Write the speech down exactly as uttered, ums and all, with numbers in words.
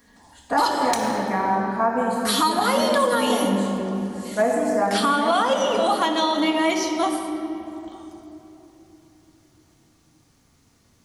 かわいいのがいい。かわいいお花お願いします。